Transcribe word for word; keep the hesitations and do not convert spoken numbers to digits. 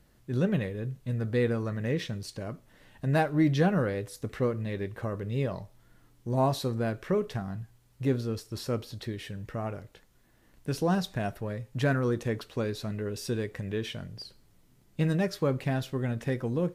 eliminated in the beta elimination step, and that regenerates the protonated carbonyl. Loss of that proton gives us the substitution product. This last pathway generally takes place under acidic conditions. In the next webcast, we're going to take a look